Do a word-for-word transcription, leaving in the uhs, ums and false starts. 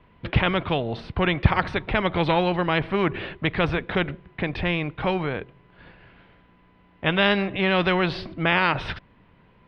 chemicals, putting toxic chemicals all over my food because it could contain COVID. And then, you know, there was masks.